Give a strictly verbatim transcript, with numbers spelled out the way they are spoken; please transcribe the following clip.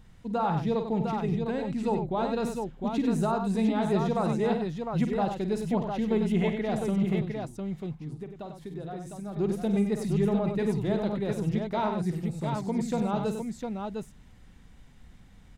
da argila contida em tanques ou quadras utilizados em áreas de lazer, de prática desportiva e de recreação infantil. Os deputados federais e senadores também decidiram manter o veto à criação de cargos e funções comissionadas